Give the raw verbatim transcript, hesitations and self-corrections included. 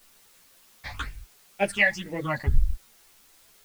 That's guaranteed world record.